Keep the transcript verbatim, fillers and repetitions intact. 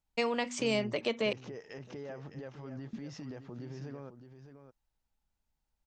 en un Mm, accidente que te... es que, es que ya, fu- ya fue difícil, ya fue difícil cuando